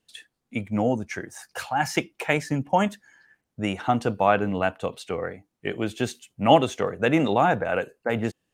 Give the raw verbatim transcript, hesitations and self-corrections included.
ignore the truth. Classic case in point, the Hunter Biden laptop story. It was just not a story. They didn't lie about it. They just